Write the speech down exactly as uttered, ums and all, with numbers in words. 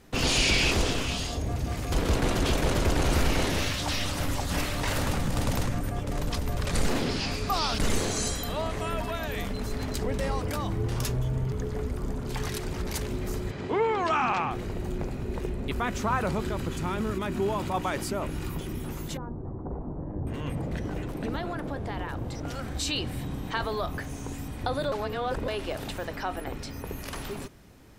On my way! Where'd they all go? Hoorah! If I try to hook up a timer, it might go off all by itself. John, mm. you might want to put that out. Chief, have a look. A little Wingaway gift for the Covenant.